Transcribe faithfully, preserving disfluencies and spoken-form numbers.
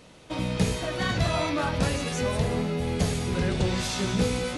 Cause I know my place is home, but it won't show me.